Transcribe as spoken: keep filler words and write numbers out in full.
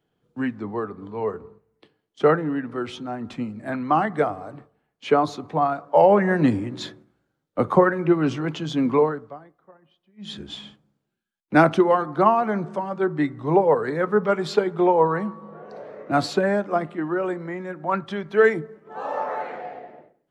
read the word of the Lord. Starting to read verse nineteen. And my God shall supply all your needs according to his riches and glory by Christ Jesus. Now to our God and Father be glory. Everybody say glory. Now say it like you really mean it. One, two, three.